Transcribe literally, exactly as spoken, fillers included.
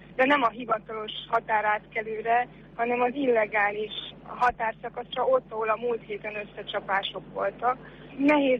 De nem a hivatalos határátkelőre, hanem az illegális határszakaszra, ott, ahol a múlt héten összecsapások voltak. Nehéz